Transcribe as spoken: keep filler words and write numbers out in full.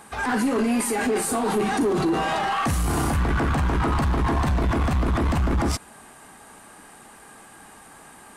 A violência resolve tudo.